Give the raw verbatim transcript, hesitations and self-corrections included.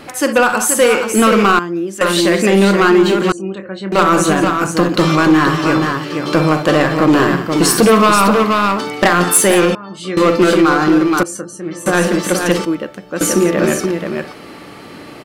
Byla asi normální ze všech, nejnormální, že jsem mu řekla, že blázen a to tohle ne, jo. Tohle tedy jako ne. Vystudoval práci, život normální, to jsem si myslela, že prostě půjde takhle směrem.